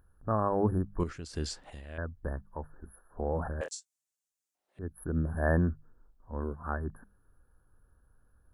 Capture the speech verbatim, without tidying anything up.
Now he pushes his hair back off his forehead. It's a man, all right.